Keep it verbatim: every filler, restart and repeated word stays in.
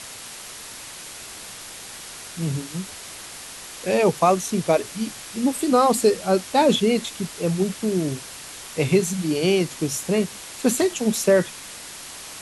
Uhum. É, eu falo assim, cara, e, e no final, você, até a gente que é muito é resiliente com esse trem, você sente um certo